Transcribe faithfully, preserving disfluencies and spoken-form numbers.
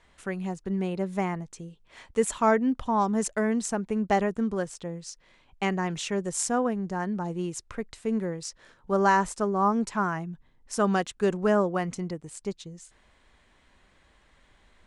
Suffering has been made a vanity. This hardened palm has earned something better than blisters, and I'm sure the sewing done by these pricked fingers will last a long time, so much goodwill went into the stitches.